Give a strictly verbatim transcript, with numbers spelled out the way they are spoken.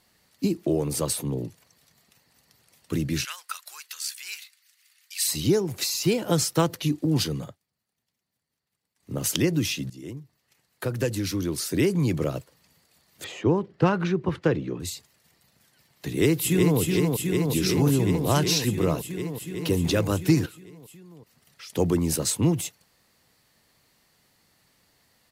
И он заснул. Прибежал какой-то зверь и съел все остатки ужина. На следующий день, когда дежурил средний брат, все так же повторилось. Третью ночь дежурил младший брат, Кенджа-Батыр. Чтобы не заснуть,